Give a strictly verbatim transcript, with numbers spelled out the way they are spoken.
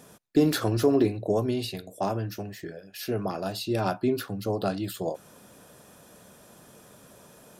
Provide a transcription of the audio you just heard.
槟城中林国民型华文中学是马来西亚槟城州的一所